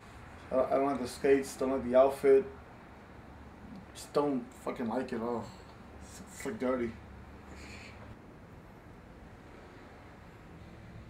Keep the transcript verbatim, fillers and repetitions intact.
I, I want the skates, don't like the outfit. Just don't fucking like it all. It's, it's like dirty.